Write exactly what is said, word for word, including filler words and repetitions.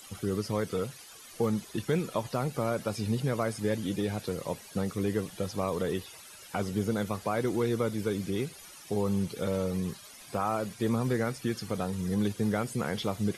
Dafür bis heute. Und ich bin auch dankbar, dass ich nicht mehr weiß, wer die Idee hatte, ob mein Kollege das war oder ich. Also wir sind einfach beide Urheber dieser Idee und ähm, da dem haben wir ganz viel zu verdanken, nämlich dem ganzen Einschlafen mit